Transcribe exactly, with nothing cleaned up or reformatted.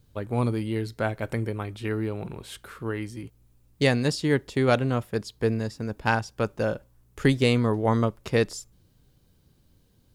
Like one of the years back, I think the Nigeria one was crazy. Yeah, and this year too, I don't know if it's been this in the past, but the pre-game or warm-up kits,